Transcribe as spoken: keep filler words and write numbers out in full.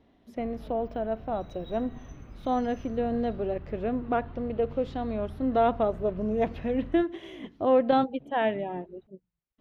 Seni sol tarafa atarım. Sonra fili önüne bırakırım. Baktım bir de koşamıyorsun. Daha fazla bunu yaparım. Oradan biter yani.